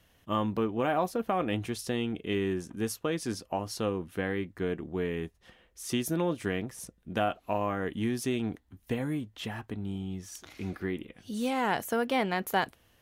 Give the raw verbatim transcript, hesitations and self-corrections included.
Um, but what I also found interesting is this place is also very good with seasonal drinks that are using very Japanese ingredients. Yeah, so again, that's that